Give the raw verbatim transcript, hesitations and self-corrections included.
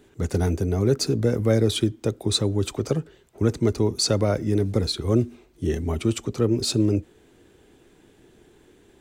በትናንትናው ዕለት በቫይረሱ የተጠቁ ሰዎች ቁጥር ሁለት መቶ ሰባ የነበረ ሲሆን የሟቾች ቁጥርም ስምንት